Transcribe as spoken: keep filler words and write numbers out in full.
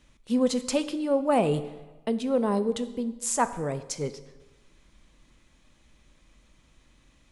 He would have taken you away, and you and I would have been separated.